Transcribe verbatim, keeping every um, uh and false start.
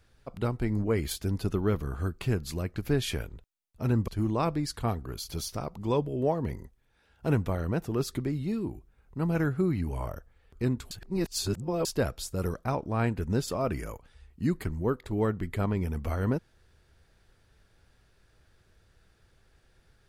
Stop dumping waste into the river her kids like to fish in. An who lobbies Congress to stop global warming. An environmentalist could be you, no matter who you are. In twenty steps that are outlined in this audio, you can work toward becoming an environmentalist.